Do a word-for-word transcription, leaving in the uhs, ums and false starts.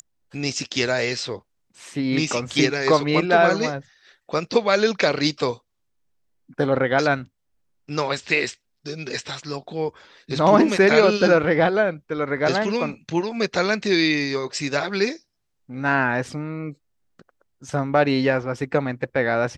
Ni siquiera eso, Sí, ni con siquiera cinco eso. mil ¿Cuánto vale? armas. ¿Cuánto vale el carrito? Te lo regalan. No, este es, estás loco. Es No, puro en serio, te lo metal, regalan. Te lo es regalan puro, con... puro metal antioxidable. Nah, es un... Son varillas básicamente pegadas